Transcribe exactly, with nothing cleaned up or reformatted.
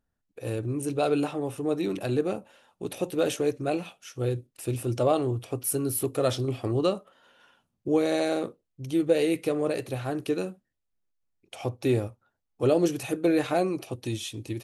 آه، بننزل بقى باللحمه المفرومه دي ونقلبها، وتحط بقى شويه ملح شويه فلفل طبعا، وتحط سن السكر عشان الحموضه، وتجيب بقى ايه كام ورقه ريحان كده تحطيها. ولو مش بتحب الريحان متحطيش انت.